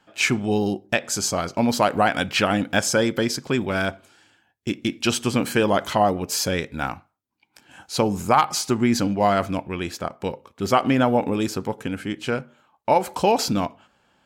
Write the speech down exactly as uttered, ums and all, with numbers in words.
actual exercise, almost like writing a giant essay, basically, where it, it just doesn't feel like how I would say it now. So that's the reason why I've not released that book. Does that mean I won't release a book in the future? Of course not.